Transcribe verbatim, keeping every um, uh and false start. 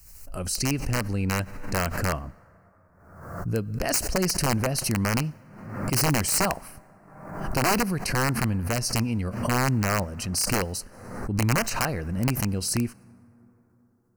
of steve pavlina dot com. The best place to invest your money is in yourself. The rate of return from investing in your own knowledge and skills will be much higher than anything you'll see